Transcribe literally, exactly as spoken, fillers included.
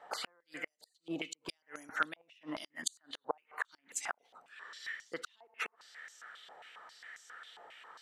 clarity that's needed to gather information and then send the right kind of help. The type